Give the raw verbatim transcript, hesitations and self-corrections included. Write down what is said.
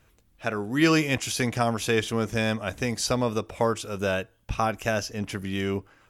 Had a really interesting conversation with him. I think some of the parts of that podcast interview